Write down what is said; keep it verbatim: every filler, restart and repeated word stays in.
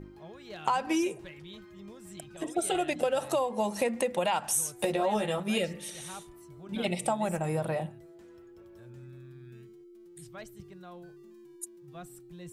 Oh, yeah. A mí, baby. Die Musik. Oh, yo solo yeah. me conozco con gente por apps, pero bueno, bien. Bien, está bueno la vida real. Ähm, ich weiß nicht genau, was